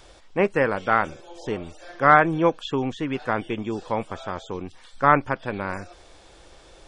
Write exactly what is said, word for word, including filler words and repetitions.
ในแต่ละด้านเช่นการยกสูงชีวิตการเป็นอยู่ของประชาชนการพัฒนา